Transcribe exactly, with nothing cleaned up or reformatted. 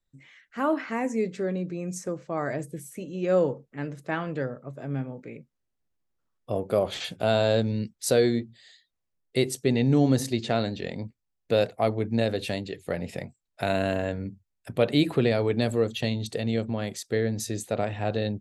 How has your journey been so far as the C E O and the founder of M M O B? Oh gosh, um, so it's been enormously challenging, but I would never change it for anything. Um, but equally, I would never have changed any of my experiences that I had in